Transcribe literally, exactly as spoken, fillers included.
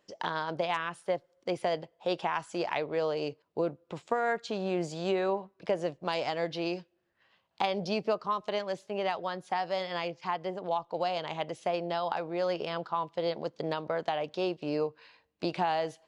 Um, they asked if, they said, hey, Cassie, I really would prefer to use you because of my energy. And do you feel confident listing it at one seven? And I had to walk away and I had to say, no, I really am confident with the number that I gave you because